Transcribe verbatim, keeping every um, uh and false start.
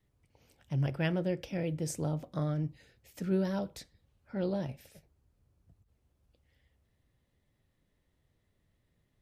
And my grandmother carried this love on throughout her life.